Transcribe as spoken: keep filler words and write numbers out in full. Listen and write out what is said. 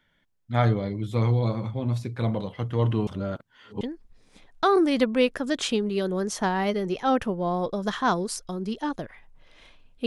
ايوه ايوه بالظبط، هو هو نفس الكلام برضه، تحط برضه على. Only the brick of the chimney on one side and the outer wall of the house on the other.